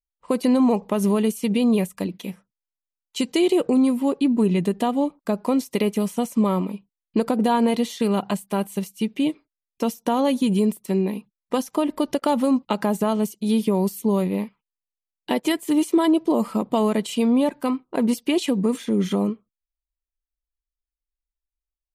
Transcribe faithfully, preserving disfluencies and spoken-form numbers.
хоть он и мог позволить себе нескольких. Четыре у него и были до того, как он встретился с мамой, но когда она решила остаться в степи, то стала единственной, поскольку таковым оказалось ее условие. Отец весьма неплохо, по орочьим меркам, обеспечил бывших жен.